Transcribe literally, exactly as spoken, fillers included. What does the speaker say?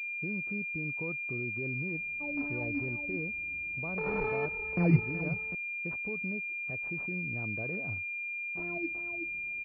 ᱤᱧ ᱠᱤ pin code ᱛᱩᱨᱩᱭ ᱜᱮᱞ ᱢᱤᱫ ᱮᱭᱟᱭ ᱜᱮᱞ ᱯᱮ ᱵᱟᱨ ᱜᱮᱞ ᱵᱟᱨ ᱨᱮᱭᱟᱜ ᱥᱯᱩᱴᱱᱤᱠ ᱵᱷᱮᱠᱥᱤᱱᱤᱧ ᱧᱟᱢ ᱫᱟᱲᱮᱭᱟᱜᱼᱟ?